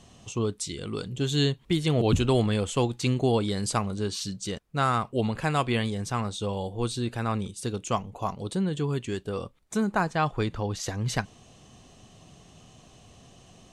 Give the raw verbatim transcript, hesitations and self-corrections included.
说的结论，就是毕竟我觉得我们有受经过延上的这个事件，那我们看到别人延上的时候，或是看到你这个状况，我真的就会觉得真的大家回头想想，